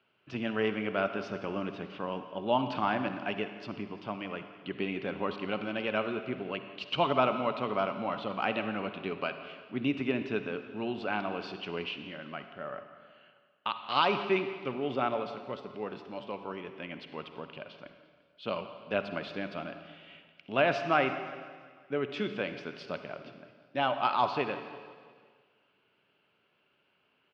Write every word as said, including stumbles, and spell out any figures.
and raving about this like a lunatic for a, a long time, and I get some people tell me like you're beating a dead horse, give it up, and then I get other people like talk about it more, talk about it more. So I never know what to do. But we need to get into the rules analyst situation here in Mike Pereira. I, I think the rules analyst across the board is the most overrated thing in sports broadcasting. So that's my stance on it. Last night there were two things that stuck out to me. Now I'll say that